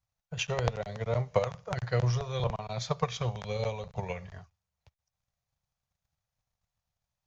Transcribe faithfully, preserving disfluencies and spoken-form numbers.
Això era en gran part a causa de l'amenaça percebuda a la colònia.